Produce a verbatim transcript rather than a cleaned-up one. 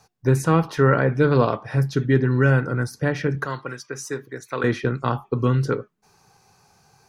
The software I develop has to build and run on a special company-specific installation of Ubuntu.